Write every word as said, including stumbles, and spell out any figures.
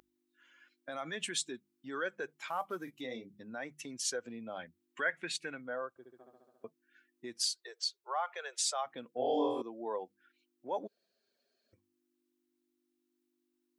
And I'm interested, you're at the top of the game in nineteen seventy-nine. Breakfast in America, it's it's rocking and socking all over the world. What